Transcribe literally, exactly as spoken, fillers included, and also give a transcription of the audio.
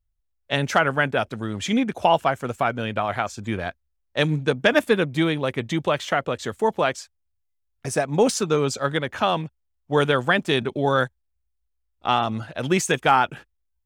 and try to rent out the rooms. You need to qualify for the five million dollars house to do that. And the benefit of doing like a duplex, triplex, or fourplex is that most of those are going to come where they're rented, or um, at least they've got